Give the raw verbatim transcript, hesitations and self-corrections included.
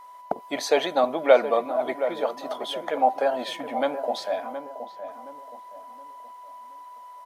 Il s'agit d'un double album avec plusieurs titres supplémentaires issus du même concert.